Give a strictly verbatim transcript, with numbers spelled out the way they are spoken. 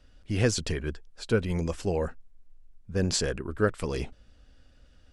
He hesitated, studying the floor, then said regretfully,